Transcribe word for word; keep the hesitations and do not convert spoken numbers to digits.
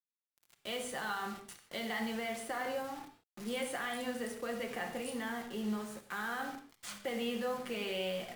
es um, el aniversario diez años después de Katrina y nos han pedido que